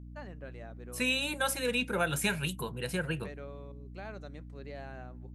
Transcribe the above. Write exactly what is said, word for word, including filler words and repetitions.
tal en realidad, pero, Sí, no, sí deberíais probarlo, sí es rico, mira, sí es rico. pero claro, también podría